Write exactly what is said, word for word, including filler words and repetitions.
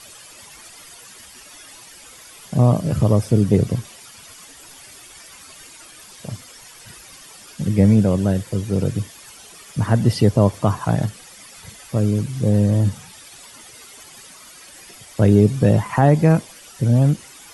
اه خلاص البيضة. جميلة والله الفزورة دي، محدش يتوقعها يعني. طيب آه، طيب آه، حاجة تمام